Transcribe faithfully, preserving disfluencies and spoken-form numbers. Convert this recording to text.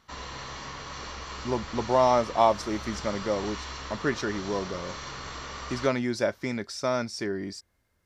Le LeBron's obviously, if he's going to go, which I'm pretty sure he will go, he's going to use that Phoenix Suns series